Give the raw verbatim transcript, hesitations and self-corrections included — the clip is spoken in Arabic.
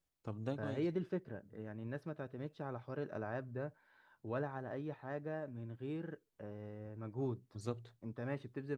طب ده فهي كويس. دي الفكرة، يعني الناس ما تعتمدش على حوار الألعاب ده ولا على أي حاجة من غير آه، مجهود. بالظبط. انت ماشي بتبذل